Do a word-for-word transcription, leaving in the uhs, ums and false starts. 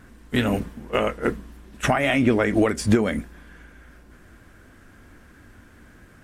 you know, uh, triangulate what it's doing.